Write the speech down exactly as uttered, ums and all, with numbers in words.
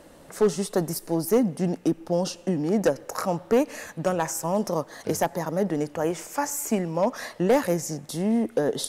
Il faut juste disposer d'une éponge humide trempée dans la cendre et ça permet de nettoyer facilement les résidus euh,